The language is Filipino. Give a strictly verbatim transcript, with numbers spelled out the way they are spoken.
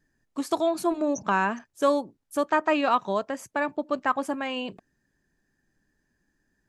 Gusto kong sumuka. So so tatayo ako ta's parang pupunta ako sa may